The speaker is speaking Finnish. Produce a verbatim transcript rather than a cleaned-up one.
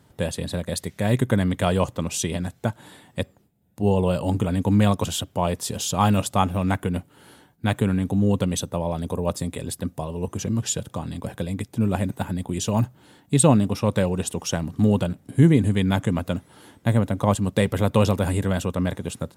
siihen selkeästikään. Ei kykene, mikä on johtanut siihen, että, että puolue on kyllä niin kuin melkoisessa paitsiossa. Ainoastaan se on näkynyt, näkynyt niin kuin muutamissa tavallaan niin kuin ruotsinkielisten palvelukysymyksissä, jotka on niin kuin ehkä linkittynyt lähinnä tähän niin kuin isoon, isoon niin kuin sote-uudistukseen, mutta muuten hyvin, hyvin näkymätön, näkymätön kausi, mutta eipä sillä toisaalta ihan hirveän suurta merkitystä, että